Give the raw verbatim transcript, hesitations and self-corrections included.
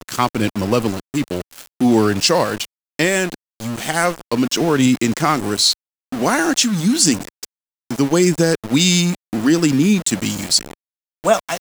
competent, malevolent people who are in charge, and you have a majority in Congress. Why aren't you using it the way that we really need to be using it? Well, I,